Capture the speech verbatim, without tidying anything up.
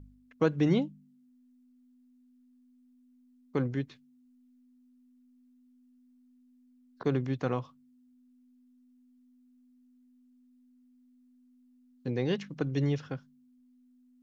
Je peux pas te baigner? C'est quoi le but? C'est quoi le but alors? C'est une dinguerie, tu peux pas te baigner, frère.